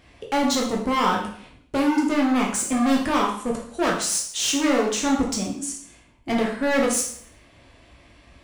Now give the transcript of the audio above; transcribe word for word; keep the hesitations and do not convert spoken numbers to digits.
the edge of the bog, bend their necks and make off with hoarse, shrill trumpetings, and a herd of